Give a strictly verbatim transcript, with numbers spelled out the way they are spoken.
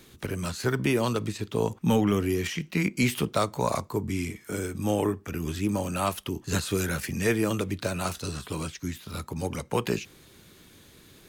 prema Srbiji, onda bi se to moglo riješiti. Isto tako ako bi MOL preuzimao naftu za svoje rafinerije, onda bi ta nafta za Slovačku isto tako mogla poteći.